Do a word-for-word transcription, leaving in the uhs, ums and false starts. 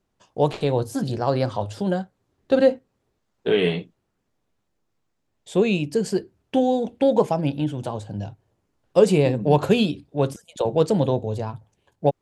我给我自己捞点好处呢，对不对？对，所以这是多多个方面因素造成的。而且我嗯可以我自己走过这么多国家，